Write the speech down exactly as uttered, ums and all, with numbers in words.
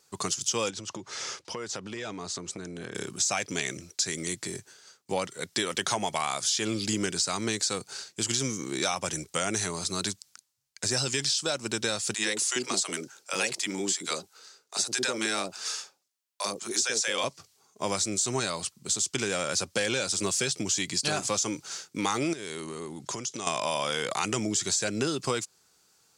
på konservatoriet, jeg ligesom skulle prøve at etablere mig som sådan en øh, sideman-ting, ikke? Hvor det, og det kommer bare sjældent lige med det samme, ikke? Så jeg skulle ligesom, jeg arbejdede i en børnehave og sådan noget. Det, altså, jeg havde virkelig svært ved det der, fordi jeg ikke følte mig som en rigtig musiker. Altså, det der med at... Og, så jeg sagde op, og var sådan, så må jeg jo, så spillede jeg altså balle, altså sådan noget festmusik i stedet ja. for, som mange øh, kunstnere og øh, andre musikere ser ned på, ikke?